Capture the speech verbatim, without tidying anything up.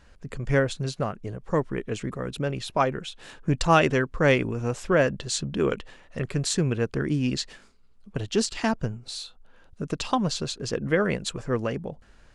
The comparison is not inappropriate as regards many spiders, who tie their prey with a thread to subdue it and consume it at their ease. But it just happens that the Thomisus is at variance with her label.